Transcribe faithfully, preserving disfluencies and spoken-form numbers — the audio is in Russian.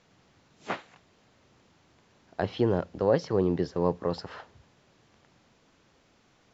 афина давай сегодня без вопросов